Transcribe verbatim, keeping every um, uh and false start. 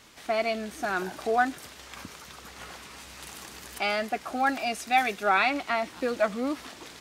fed in some corn. And the corn is very dry. I've built a roof